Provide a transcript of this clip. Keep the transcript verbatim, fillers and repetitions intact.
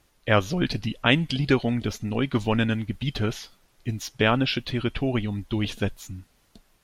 Er sollte die Eingliederung des neu gewonnenen Gebietes ins bernische Territorium durchsetzen.